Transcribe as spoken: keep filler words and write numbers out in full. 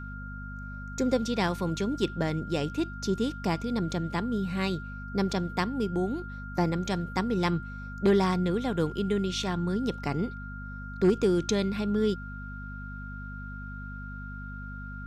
Trung tâm Chỉ đạo Phòng chống dịch bệnh giải thích chi tiết ca thứ năm trăm tám mươi hai, năm trăm tám mươi tư và năm trăm tám mươi lăm đều là nữ lao động Indonesia mới nhập cảnh, tuổi từ trên hai mươi